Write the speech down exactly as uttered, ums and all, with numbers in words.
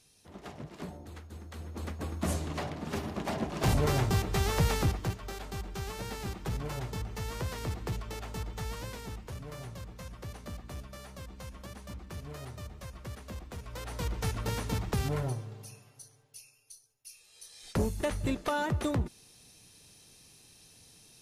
കൂട്ടത്തിൽ പാട്ടും